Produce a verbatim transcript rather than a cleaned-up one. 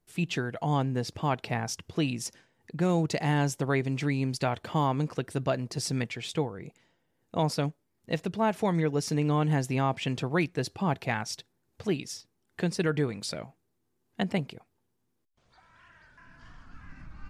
featured on this podcast, please go to as the raven dreams dot com and click the button to submit your story. Also, if the platform you're listening on has the option to rate this podcast, please consider doing so. And thank you.